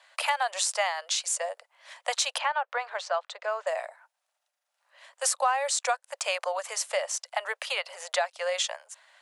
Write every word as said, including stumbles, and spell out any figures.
can understand, she said, that she cannot bring herself to go there. The squire struck the table with his fist and repeated his ejaculations.